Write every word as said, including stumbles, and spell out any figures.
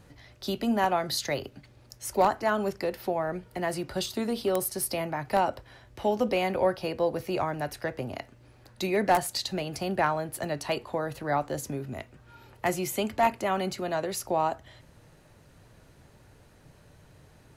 keeping that arm straight. Squat down with good form, and as you push through the heels to stand back up, pull the band or cable with the arm that's gripping it. Do your best to maintain balance and a tight core throughout this movement. As you sink back down into another squat,